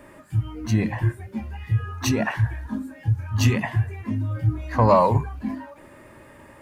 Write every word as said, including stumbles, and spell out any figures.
Yeah, yeah, yeah. Hello.